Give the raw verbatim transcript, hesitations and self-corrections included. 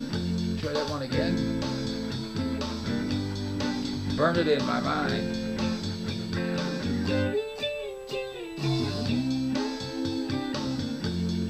Try that one again. Burn it in my mind.